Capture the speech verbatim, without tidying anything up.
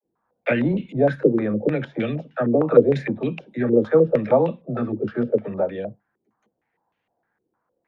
Allí ja establien connexions amb altres instituts i amb la seu central d'Educació Secundària.